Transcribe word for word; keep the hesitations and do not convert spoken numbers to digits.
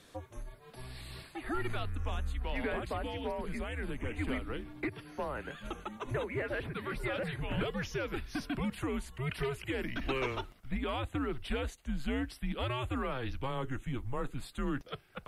I heard about the bocce ball. You guys, bocce, bocce ball, ball was the designer that got shot, right? It's fun. No, yeah, that's the Versace yeah, ball. Number seven, Boutros Boutros Ghedi, uh, the author of Just Desserts, the unauthorized biography of Martha Stewart.